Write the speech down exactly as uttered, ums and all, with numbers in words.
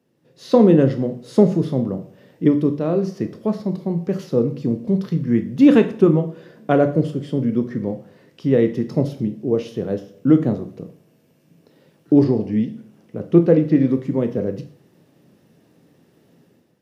sans ménagement, sans faux semblant. Et au total, c'est trois cent trente personnes qui ont contribué directement à la construction du document qui a été transmis au H C R S le quinze octobre. Aujourd'hui, la totalité du document est à la